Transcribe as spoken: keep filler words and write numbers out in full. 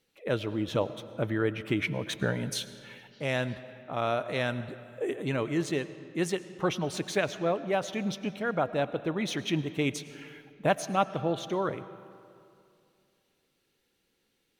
as a result of your educational experience. And, uh, and you know, is it, is it personal success? Well, yeah, students do care about that, but the research indicates that's not the whole story.